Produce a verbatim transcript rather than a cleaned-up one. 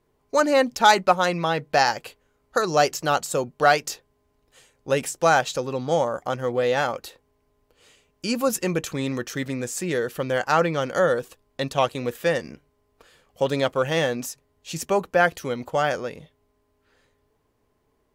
one hand tied behind my back. Her light's not so bright. Lake splashed a little more on her way out. Eve was in between retrieving the seer from their outing on Earth and talking with Finn. Holding up her hands, she spoke back to him quietly.